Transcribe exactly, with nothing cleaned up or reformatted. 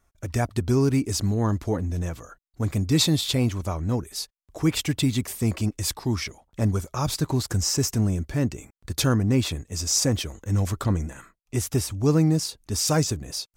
Adaptability is more important than ever. When conditions change without notice, quick strategic thinking is crucial. And with obstacles consistently impending, determination is essential in overcoming them. It's this willingness, decisiveness,